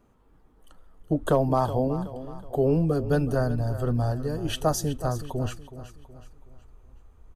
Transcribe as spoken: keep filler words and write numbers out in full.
O cão marrom com uma bandana vermelha está sentado com os